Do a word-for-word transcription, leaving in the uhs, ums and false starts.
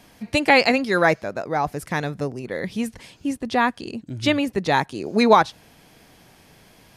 I think I, I think you're right though that Ralph is kind of the leader. He's he's the Jackie. Mm-hmm. Jimmy's the Jackie. We watched